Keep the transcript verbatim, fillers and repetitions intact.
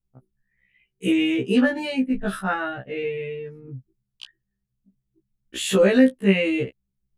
אם אני הייתי ככה שואלת